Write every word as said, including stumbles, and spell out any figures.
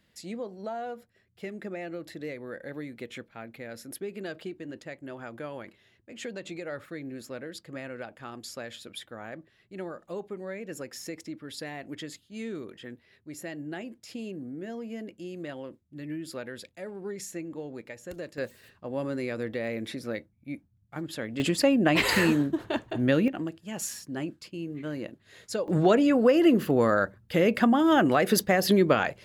So you will love Kim Komando today, wherever you get your podcasts. And speaking of keeping the tech know-how going, make sure that you get our free newsletters, komando.com slash subscribe. You know, our open rate is like sixty percent, which is huge. And we send nineteen million email newsletters every single week. I said that to a woman the other day, and she's like, you, I'm sorry, did you say nineteen million? I'm like, yes, nineteen million. So what are you waiting for? Okay, come on. Life is passing you by.